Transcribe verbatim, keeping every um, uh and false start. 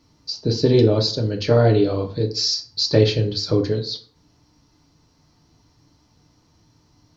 The city lost a majority of its stationed soldiers.